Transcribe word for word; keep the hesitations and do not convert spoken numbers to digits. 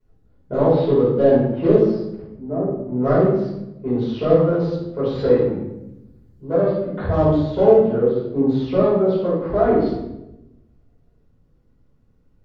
And also the band Kiss, Knights in Service for Satan. Let us become soldiers in service for Christ.